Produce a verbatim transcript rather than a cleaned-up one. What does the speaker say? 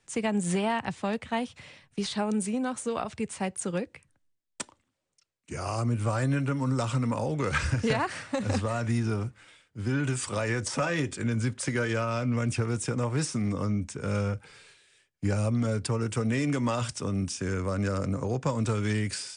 siebzigern sehr erfolgreich. Wie schauen Sie noch so auf die Zeit zurück? Ja, mit weinendem und lachendem Auge. Ja? Es war diese wilde, freie Zeit in den siebziger Jahren. Mancher wird es ja noch wissen. Und äh, wir haben äh, tolle Tourneen gemacht und wir waren ja in Europa unterwegs.